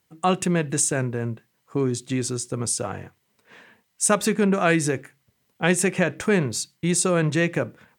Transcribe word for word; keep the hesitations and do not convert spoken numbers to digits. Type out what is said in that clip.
ultimate descendant, who is Jesus the Messiah. Subsequent to Isaac, Isaac had twins, Esau and Jacob,